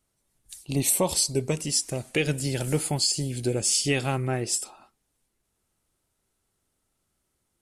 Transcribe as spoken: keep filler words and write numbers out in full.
Les forces de Batista perdirent l'offensive de la Sierra Maestra.